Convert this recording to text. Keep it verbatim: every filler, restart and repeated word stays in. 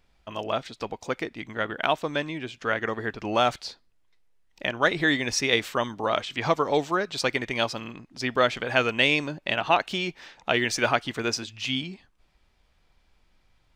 on the left, just double click it. You can grab your alpha menu, just drag it over here to the left. And right here, you're going to see a from brush. If you hover over it, just like anything else on ZBrush, if it has a name and a hotkey, uh, you're going to see the hotkey for this is G.